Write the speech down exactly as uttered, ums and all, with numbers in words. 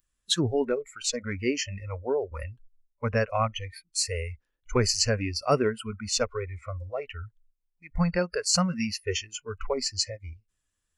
Those who hold out for segregation in a whirlwind, or that objects, say, twice as heavy as others would be separated from the lighter, we point out that some of these fishes were twice as heavy.